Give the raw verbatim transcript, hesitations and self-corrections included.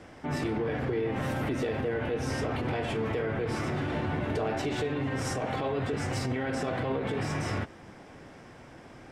So you work with physiotherapists, occupational therapists, dietitians, psychologists, neuropsychologists.